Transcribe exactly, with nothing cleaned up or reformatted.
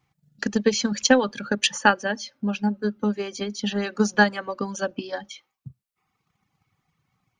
Gdyby się chciało trochę przesadzać, można by powiedzieć, że jego zdania mogą zabijać.